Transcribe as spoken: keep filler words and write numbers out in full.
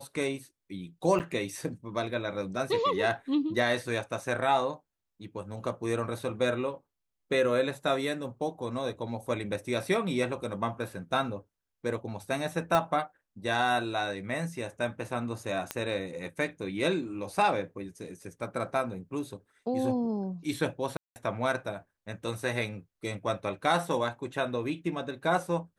case y cold case, valga la redundancia, que ya, ya eso ya está cerrado y pues nunca pudieron resolverlo, pero él está viendo un poco, ¿no? De cómo fue la investigación y es lo que nos van presentando. Pero como está en esa etapa, ya la demencia está empezándose a hacer eh, efecto y él lo sabe, pues se, se está tratando incluso y su, Uh, y su esposa está muerta. Entonces, en, en cuanto al caso, va escuchando víctimas del caso